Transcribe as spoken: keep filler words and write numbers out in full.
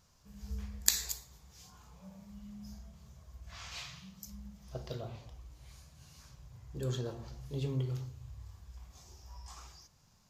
पतला जोर से दबा, नीचे मुड़ी करो।